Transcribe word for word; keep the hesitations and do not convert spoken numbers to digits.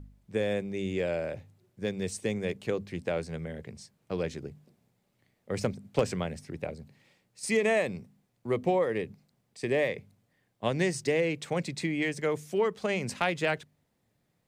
than the uh, than this thing that killed three thousand Americans, allegedly. Or something, plus or minus three thousand. C N N reported today, on this day, twenty-two years ago, four planes hijacked